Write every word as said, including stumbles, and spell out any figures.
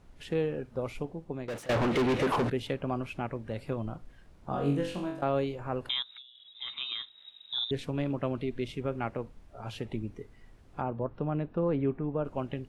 সে দর্শকও কমে গেছে, এখন টিভিতে খুব বেশি একটা মানুষ নাটক দেখেও না। ঈদের সময় তা ওই হালকা, ঈদের সময় মোটামুটি বেশিরভাগ নাটক আসে টিভিতে। আর বর্তমানে তো ইউটিউব আর কন্টেন্ট